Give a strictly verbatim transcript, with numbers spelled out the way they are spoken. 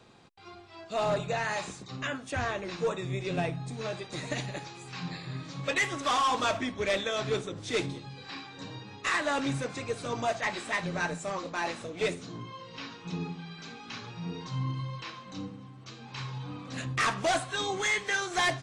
Oh, you guys, I'm trying to record this video like two hundred times. But this is for all my people that love you some chicken. I love me some chicken so much, I decided to write a song about it, so listen. I bust the windows, I